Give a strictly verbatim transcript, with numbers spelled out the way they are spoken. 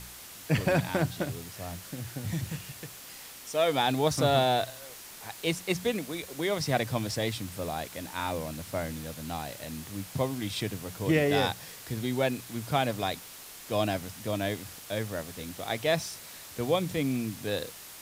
at you all the time. So, man, what's uh, it's it's been we we obviously had a conversation for like an hour on the phone the other night, and we probably should have recorded yeah, that because yeah. we went we've kind of like gone over gone over over everything. But I guess the one thing that